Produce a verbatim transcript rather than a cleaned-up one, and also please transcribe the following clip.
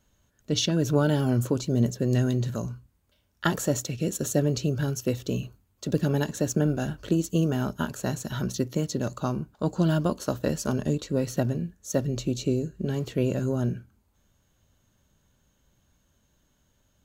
The show is one hour and forty minutes with no interval. Access tickets are seventeen pounds fifty. To become an Access member, please email access at hampstead theatre dot com or call our box office on oh two oh seven, seven two two, nine three oh one.